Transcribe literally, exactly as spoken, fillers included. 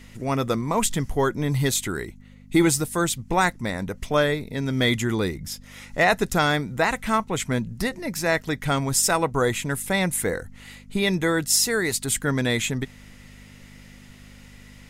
one of the most important in history. He was the first black man to play in the major leagues. At the time, that accomplishment didn't exactly come with celebration or fanfare. He endured serious discrimination.